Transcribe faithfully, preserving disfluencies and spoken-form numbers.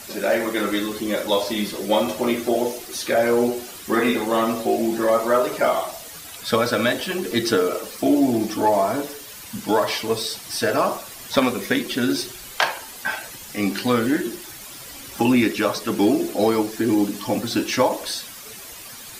Today we're going to be looking at Lossie's one twenty-fourth scale ready to run four-wheel drive rally car. So as I mentioned, it's a four-wheel drive brushless setup. Some of the features include fully adjustable oil-filled composite shocks,